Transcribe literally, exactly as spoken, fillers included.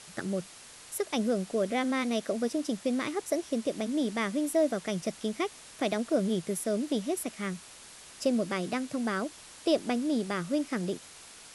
Tặng một. Sức ảnh hưởng của drama này cộng với chương trình khuyến mãi hấp dẫn khiến tiệm bánh mì bà Huynh rơi vào cảnh chật kín khách, phải đóng cửa nghỉ từ sớm vì hết sạch hàng. Trên một bài đăng thông báo, tiệm bánh mì bà Huynh khẳng định